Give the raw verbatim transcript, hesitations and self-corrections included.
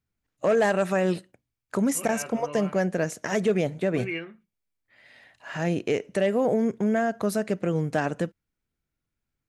Hola Rafael, ¿cómo estás? Hola, ¿Cómo ¿cómo te va? encuentras? Ah, yo bien, yo Muy bien. bien. Ay, eh, traigo un- una cosa que preguntarte.